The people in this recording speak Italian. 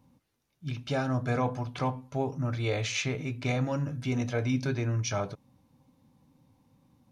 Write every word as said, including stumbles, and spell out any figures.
Il piano però purtroppo non riesce e Gaemon viene tradito e denunciato.